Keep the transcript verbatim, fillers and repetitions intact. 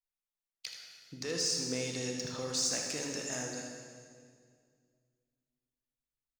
This made it her second and